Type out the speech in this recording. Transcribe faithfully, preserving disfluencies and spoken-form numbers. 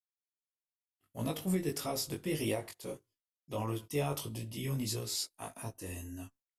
On a trouvé des traces de périacte dans le théâtre de Dionysos à Athènes.